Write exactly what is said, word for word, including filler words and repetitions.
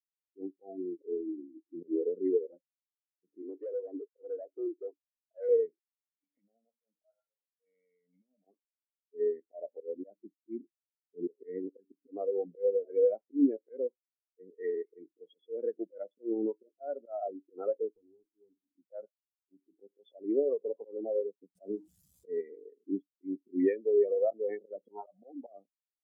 con el ingeniero Rivera, estuvimos dialogando sobre el asunto, eh, hicimos unos números eh, para poderle asistir en lo que es el sistema de bombeo del área de las Piñas, pero eh, eh, el proceso de recuperación uno que tarda, adicional a que tenemos que identificar un supuesto salidero. Otro problema de los que están eh, instruyendo, dialogando en relación a las bombas,